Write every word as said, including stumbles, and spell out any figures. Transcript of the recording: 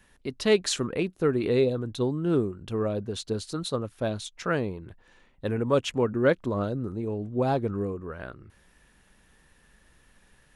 It takes from eight thirty a m until noon to ride this distance on a fast train, and in a much more direct line than the old wagon road ran.